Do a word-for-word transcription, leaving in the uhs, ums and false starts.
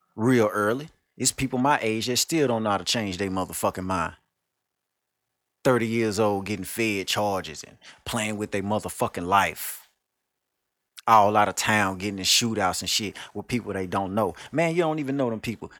real early. It's people my age that still don't know how to change their motherfucking mind. thirty years old getting fed charges and playing with their motherfucking life. All out of town getting in shootouts and shit with people they don't know. Man, you don't even know them people.